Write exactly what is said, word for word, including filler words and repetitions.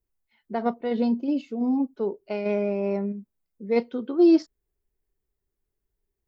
Dava pra gente ir junto, é, ver tudo isso.